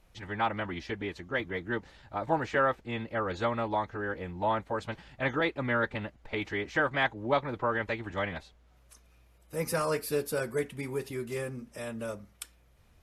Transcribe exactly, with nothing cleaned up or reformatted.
If you're not a member, you should be. It's a great, great group. Uh, former sheriff in Arizona, long career in law enforcement, and a great American patriot. Sheriff Mack, welcome to the program. Thank you for joining us. Thanks, Alex. It's uh, great to be with you again. And uh,